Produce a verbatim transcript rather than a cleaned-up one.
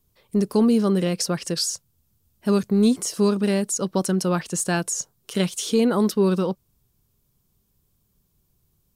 in de combi van de rijkswachters. Hij wordt niet voorbereid op wat hem te wachten staat, krijgt geen antwoorden op